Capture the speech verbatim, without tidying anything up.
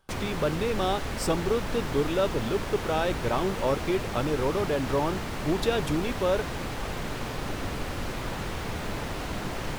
બંનેમાં સમૃદ્ધ દુર્લભ લુપ્તપ્રાય ગ્રાઉન્ડ ઓર્કિડ અને રોડોડેન્ડ્રોન, ઊંચા જ્યુનિપર